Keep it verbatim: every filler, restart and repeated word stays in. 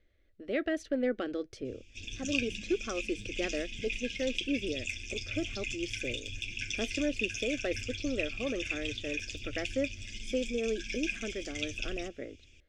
They're best when they're bundled too. Having these two policies together makes insurance easier and could help you save. Customers who save by switching their home and car insurance to Progressive save nearly eight hundred dollars on average.